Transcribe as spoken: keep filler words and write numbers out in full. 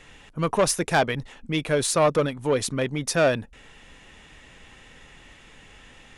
From across the cabin, Miko's sardonic voice made me turn.